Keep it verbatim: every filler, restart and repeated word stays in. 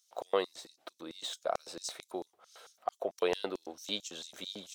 coins e tudo isso, cara. Às vezes fico acompanhando vídeos e vídeos